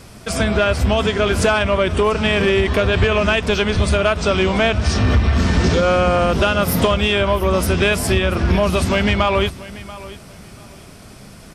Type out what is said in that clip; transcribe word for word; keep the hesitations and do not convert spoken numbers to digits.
Mislim da smo odigrali sjajan ovaj turnir i kada je bilo najteže mi smo se vraćali u meč. Danas to nije moglo da se desi jer možda smo i mi malo